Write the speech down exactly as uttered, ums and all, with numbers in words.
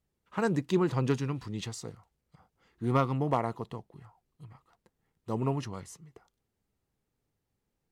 하는 느낌을 던져주는 분이셨어요. 음악은 뭐 말할 것도 없고요. 음악은 너무너무 좋아했습니다.